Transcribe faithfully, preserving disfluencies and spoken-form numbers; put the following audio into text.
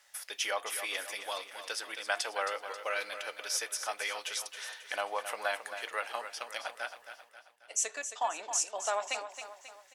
the geography and think, well, does it really matter where where an interpreter sits? Can't they all just, you know, work from their computer at home or something like that? It's a good point, although I think